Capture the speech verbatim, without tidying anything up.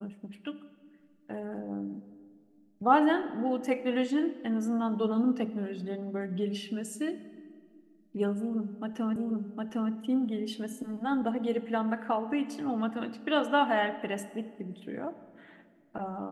konuşmuştuk. Ee, bazen bu teknolojinin, en azından donanım teknolojilerinin böyle gelişmesi, yazılım, matematik, matematiğin gelişmesinden daha geri planda kaldığı için o matematik biraz daha hayalperestlik gibi duruyor. Ee,